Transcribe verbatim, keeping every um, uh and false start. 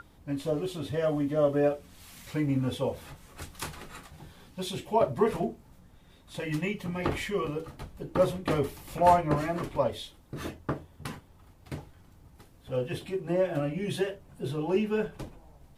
And so this is how we go about cleaning this off. This is quite brittle, so you need to make sure that it doesn't go flying around the place. So I just get in there and I use that as a lever